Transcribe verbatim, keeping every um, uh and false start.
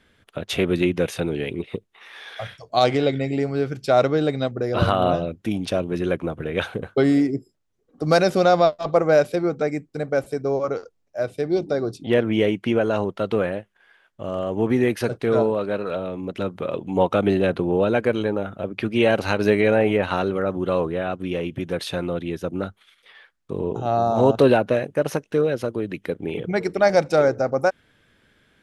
हाँ, छह बजे ही दर्शन हो जाएंगे। अब तो आगे लगने के लिए मुझे फिर चार बजे लगना पड़ेगा लाइन में ना। हाँ, तीन चार बजे लगना पड़ेगा। कोई, तो मैंने सुना वहां पर वैसे भी होता है कि इतने पैसे दो, और ऐसे भी होता है कुछ। यार वीआईपी वाला होता तो है। अ, वो भी देख सकते अच्छा। हो अगर अ, मतलब अ, मौका मिल जाए तो वो वाला कर लेना। अब क्योंकि यार हर जगह ना ये हाल बड़ा बुरा हो गया है, आप वीआईपी दर्शन और ये सब ना, तो हो हाँ, तो जाता है, कर सकते हो, ऐसा कोई दिक्कत नहीं है। उसमें कितना खर्चा होता है पता है?